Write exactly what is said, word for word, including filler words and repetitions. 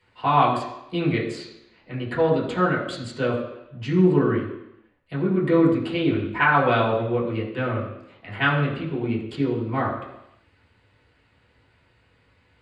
hogs, ingots, and they called the turnips and stuff jewelry. And we would go to the cave and powwow over what we had done and how many people we had killed and marked.